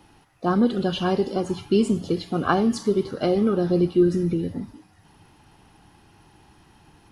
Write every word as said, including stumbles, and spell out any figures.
Damit unterscheidet er sich wesentlich von allen spirituellen oder religiösen Lehren.